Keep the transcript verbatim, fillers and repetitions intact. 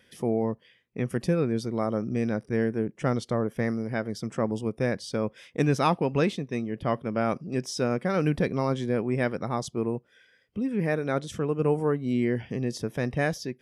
for infertility. There's a lot of men out there, they're trying to start a family and having some troubles with that. So in this aquablation thing you're talking about, it's uh, kind of new technology that we have at the hospital. I believe we had it now just for a little bit over a year, and it's a fantastic